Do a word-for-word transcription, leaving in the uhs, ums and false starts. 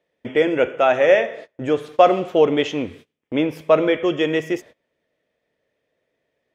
maintain रखता है जो स्पर्म फॉर्मेशन मींस स्पर्मेटोजेनेसिस